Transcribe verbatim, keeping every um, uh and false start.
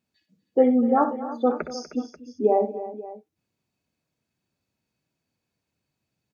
Deunodd trwsgistiaeth.